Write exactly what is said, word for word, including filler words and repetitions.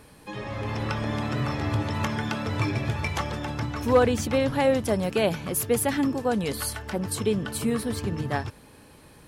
구월 이십일 화요일 저녁에 에스비에스 한국어 뉴스 간추린 주요 소식입니다.